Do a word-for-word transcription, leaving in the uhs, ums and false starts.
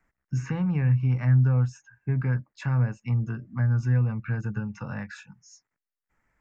The same year he endorsed Hugo Chavez in the Venezuelan presidential elections.